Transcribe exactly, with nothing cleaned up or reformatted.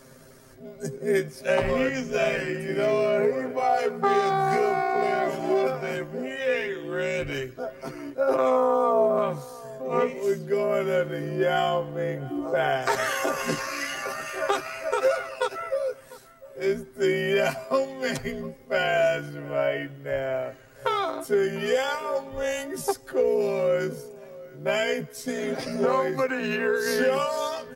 It's easy, you know, he might be a good player with him. He ain't ready. Oh, we're going on the Yao Ming fast. It's the Yao Ming fast right now. Till Yao Ming scores nineteen points. Nobody here is.